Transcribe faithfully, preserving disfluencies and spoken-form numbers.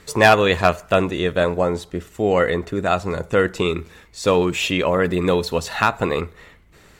Now that we have done the event once before in two thousand thirteen, so she already knows what's happening.